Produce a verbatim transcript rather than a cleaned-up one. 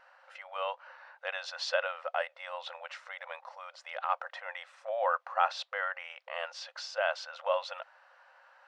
if you will. That is a set of ideals in which freedom includes the opportunity for prosperity and success, as well as an